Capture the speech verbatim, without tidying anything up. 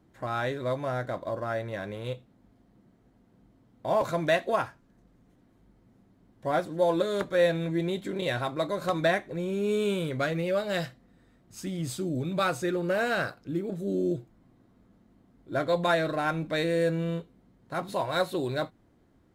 price แล้วมากับอะไรเนี่ยอันนี้อ๋อคัมแบ็กว่ะ price bowler เป็นวินิจูเนียครับแล้วก็คัมแบ็กนี่ใบนี้ว่าไงสี่ศูนย์บาร์เซโลนาลิเวอร์พูลแล้วก็ใบรันเป็นทับสองห้าศูนย์ครับ